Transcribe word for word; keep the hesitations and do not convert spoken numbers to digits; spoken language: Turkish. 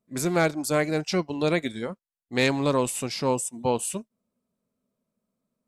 Bizim verdiğimiz vergilerin çoğu bunlara gidiyor. Memurlar olsun, şu olsun, bu olsun.